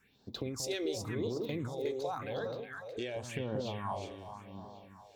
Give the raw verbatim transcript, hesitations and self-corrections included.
Between C M E Group and Google Cloud, Eric? Yeah, sure.